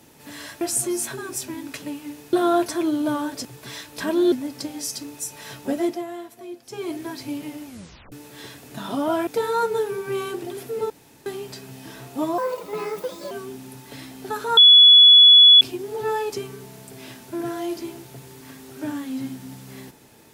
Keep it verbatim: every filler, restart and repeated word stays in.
His hearts ran clear, la tuttle, la tuttle in the distance, where the daft they did not hear. The heart down the ribbon of moonlight, all around the hill, the heart came riding, riding, riding.